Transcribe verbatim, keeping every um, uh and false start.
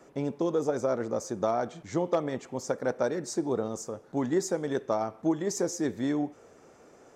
em todas as áreas da cidade, juntamente com Secretaria de Segurança, Polícia Militar, Polícia Civil,